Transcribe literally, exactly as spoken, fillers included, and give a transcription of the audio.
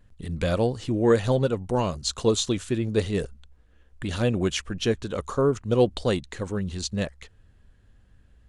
In battle, he wore a helmet of bronze closely fitting the head, behind which projected a curved metal plate covering his neck.